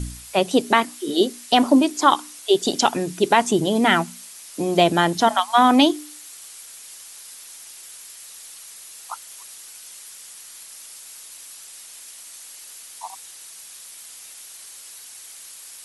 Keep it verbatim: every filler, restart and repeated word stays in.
Cái thịt ba chỉ em không biết chọn thì chị chọn thịt ba chỉ như thế nào để mà cho nó ngon ấy?